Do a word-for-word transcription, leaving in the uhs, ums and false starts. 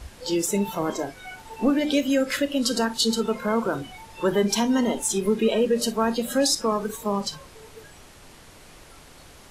Using fodder. We will give you a quick introduction to the program. Within ten minutes, you will be able to write your first score with fodder.